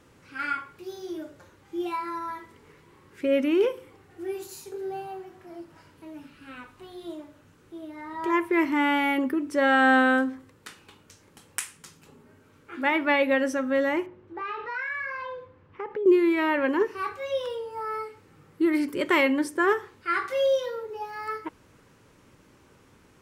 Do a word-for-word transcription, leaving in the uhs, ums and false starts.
Happy Year. Fairy. Wish Merry Christmas and Happy Year. Clap your hand. Good job. Bye bye. Got us सबैलाई. Bye bye. Happy New Year भन. Happy Year. यो यता हेर्नुस् त. Happy